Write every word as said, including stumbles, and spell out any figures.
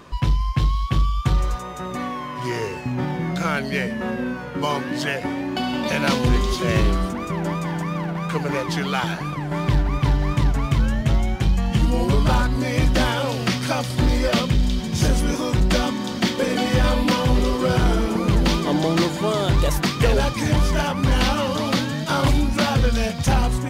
Yeah, Kanye, Bum Jet, and I'm Big James, coming at you live. You wanna lock me down, cuff me up, since we hooked up, baby, I'm on the run. I'm on the run, that's the dope. And I can't stop now, I'm driving at top speed.